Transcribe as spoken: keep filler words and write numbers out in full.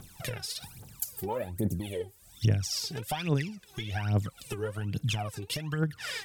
Cast. Good morning. Good to be here. Yes. And finally, we have the Reverend Jonathan Kinberg.